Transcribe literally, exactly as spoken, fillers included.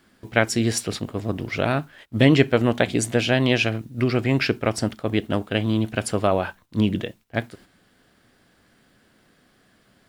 pracy jest stosunkowo duża. Będzie pewno takie zdarzenie, że dużo większy procent kobiet na Ukrainie nie pracowała nigdy. Tak?